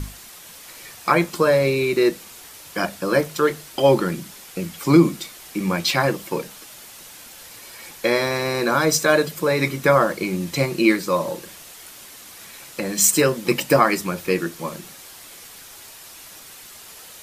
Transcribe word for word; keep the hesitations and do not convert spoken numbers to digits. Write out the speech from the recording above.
I played it, uh, electric organ and flute in my childhood. And I started to play the guitar in ten years old. And still the guitar is my favorite one.